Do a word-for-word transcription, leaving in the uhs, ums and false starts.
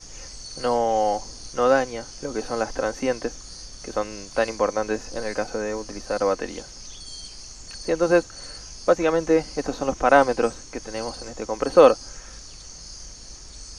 no, no daña lo que son las transientes, que son tan importantes en el caso de utilizar baterías. Sí, entonces, básicamente estos son los parámetros que tenemos en este compresor.